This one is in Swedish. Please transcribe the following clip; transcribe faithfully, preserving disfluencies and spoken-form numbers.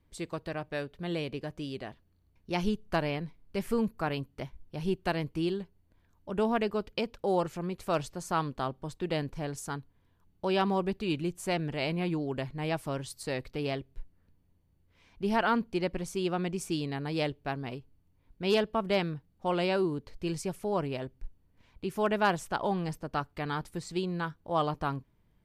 psykoterapeut med lediga tider. Jag hittar en, det funkar inte, jag hittar en till och då har det gått ett år från mitt första samtal på studenthälsan och jag mår betydligt sämre än jag gjorde när jag först sökte hjälp. De här antidepressiva medicinerna hjälper mig. Med hjälp av dem håller jag ut tills jag får hjälp. De får de värsta ångestattackerna att försvinna och alla tankar.